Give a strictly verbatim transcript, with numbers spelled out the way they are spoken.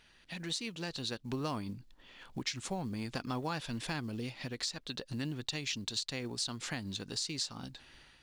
had received letters at Boulogne, which informed me that my wife and family had accepted an invitation to stay with some friends at the seaside.